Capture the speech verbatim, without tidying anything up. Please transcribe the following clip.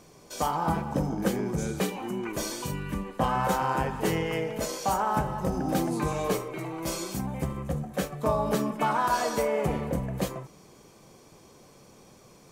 Pacuras, palhe, pacuro, compale.